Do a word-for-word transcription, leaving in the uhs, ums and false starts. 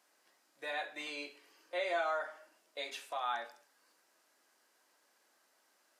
that the A R H five